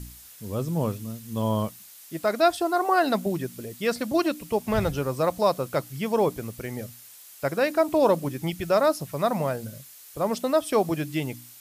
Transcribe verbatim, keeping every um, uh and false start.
Возможно, но... И тогда все нормально будет, блядь. Если будет у топ-менеджера зарплата, как в Европе, например, тогда и контора будет не пидорасов, а нормальная. Потому что на все будет денег